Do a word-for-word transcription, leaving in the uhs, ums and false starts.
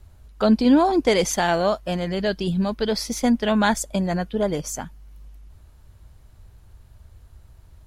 Continuó interesado en el erotismo, pero se centró más en la naturaleza.